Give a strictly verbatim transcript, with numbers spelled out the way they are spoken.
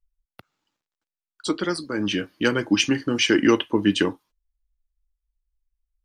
Co teraz będzie? Janek uśmiechnął się i odpowiedział.